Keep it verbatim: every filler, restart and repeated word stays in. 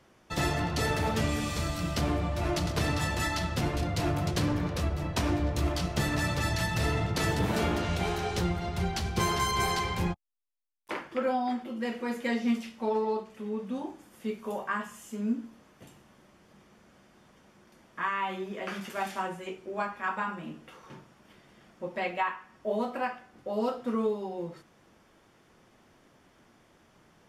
Pronto, depois que a gente colou tudo, ficou assim. Aí a gente vai fazer o acabamento. Vou pegar outra, outro...